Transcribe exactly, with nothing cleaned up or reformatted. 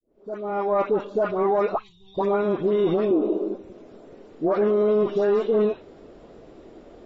السماوات السبع والأرض ومن فيهن وإن من شيء